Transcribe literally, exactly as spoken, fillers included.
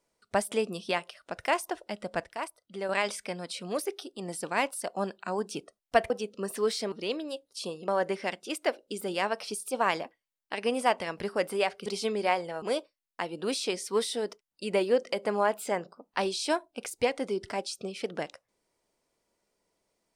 Последних ярких подкастов – это подкаст для Уральской ночи музыки, и называется он «Аудит». Под «Аудит» мы слушаем времени в течение молодых артистов и заявок фестиваля. Организаторам приходят заявки в режиме реального «мы», а ведущие слушают и дают этому оценку. А еще эксперты дают качественный фидбэк.